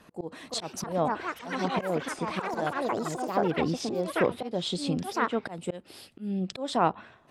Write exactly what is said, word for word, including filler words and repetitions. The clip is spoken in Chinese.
顾小朋友，然后还有其他的呃家里的一些琐碎的事情，所以就感觉嗯多少